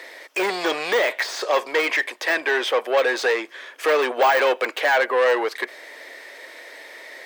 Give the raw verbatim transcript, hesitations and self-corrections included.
in the mix of major contenders of what is a fairly wide open category with